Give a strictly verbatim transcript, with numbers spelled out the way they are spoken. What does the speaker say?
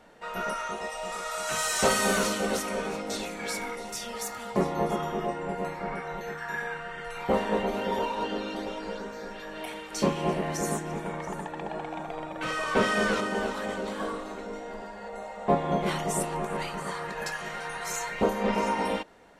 How to celebrate them tears.